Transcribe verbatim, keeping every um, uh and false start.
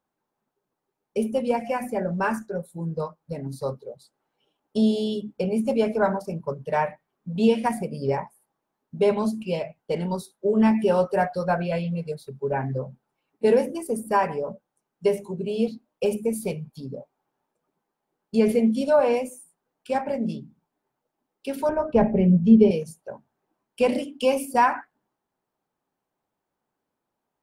este viaje hacia lo más profundo de nosotros. Y en este viaje vamos a encontrar viejas heridas. Vemos que tenemos una que otra todavía ahí medio supurando, pero es necesario descubrir este sentido. Y el sentido es, ¿qué aprendí? ¿Qué fue lo que aprendí de esto? ¿Qué riqueza